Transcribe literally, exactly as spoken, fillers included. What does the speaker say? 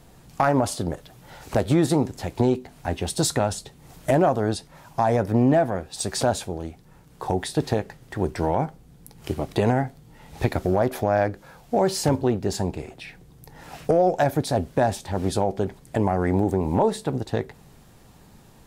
I must admit that using the technique I just discussed and others, I have never successfully coaxed a tick to withdraw, give up dinner, pick up a white flag, or simply disengage. All efforts at best have resulted in my removing most of the tick